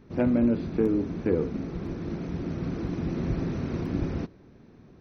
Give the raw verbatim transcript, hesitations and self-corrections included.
Ten minutes to two.